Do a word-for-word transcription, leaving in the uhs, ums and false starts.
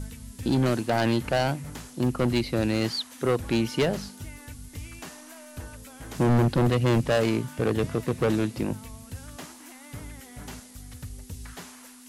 inorgánica en condiciones propicias. Un montón de gente ahí, pero yo creo que fue el último.